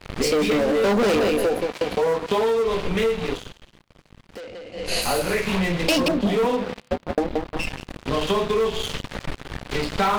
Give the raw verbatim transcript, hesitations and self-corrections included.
por todos los medios al régimen de corrupción. Nosotros estamos